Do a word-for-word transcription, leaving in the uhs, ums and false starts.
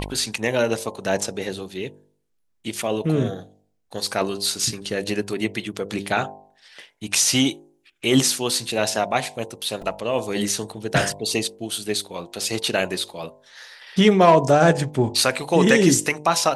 tipo assim, que nem a galera da faculdade saber resolver. E falou com, Hum, com os calouros, assim, que a diretoria pediu pra aplicar. E que se eles fossem tirar assim, abaixo de quarenta por cento da prova, eles são convidados para ser expulsos da escola, para se retirarem da escola. que maldade, pô. Só que o E Coltec, eles têm aí? que passar,